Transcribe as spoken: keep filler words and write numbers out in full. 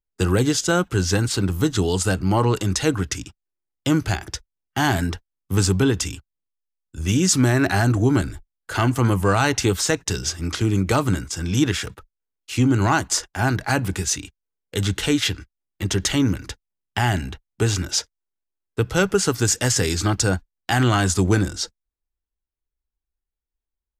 The register presents individuals that model integrity, impact, and visibility. These men and women come from a variety of sectors, including governance and leadership, human rights and advocacy, education, entertainment, and business. The purpose of this essay is not to analyze the winners,